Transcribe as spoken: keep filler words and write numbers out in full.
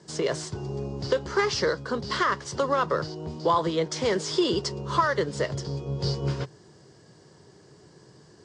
The pressure compacts the rubber, while the intense heat hardens it.